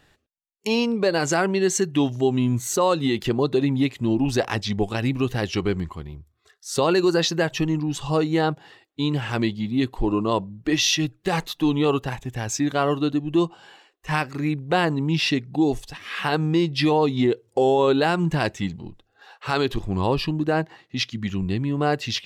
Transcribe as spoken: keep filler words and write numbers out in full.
این به نظر میرسه دومین سالیه که ما داریم یک نوروز عجیب و غریب رو تجربه میکنیم. سال گذشته در چنین روزهایی هم این همهگیری کرونا به شدت دنیا رو تحت تاثیر قرار داده بود و تقریباً میشه گفت همه جای عالم تعطیل بود. همه تو خونه هاشون بودن، هیچکی بیرون نمی اومد، هیچکی